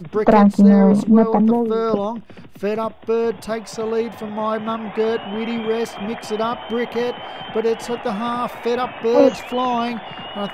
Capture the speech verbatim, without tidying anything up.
Brickhead's there as well at the furlong. Fed Up Bird takes the lead from My Mum Gert. Witty Rest, Mix It Up, Brickhead, but it's at the half. Fed Up Bird's flying.